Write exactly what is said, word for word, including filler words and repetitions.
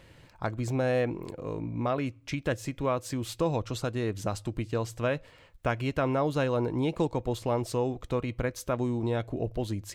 Ak by sme mali čítať situáciu z toho, čo sa deje v zastupiteľstve, tak je tam naozaj len niekoľko poslancov, ktorí predstavujú nejakú opozíciu.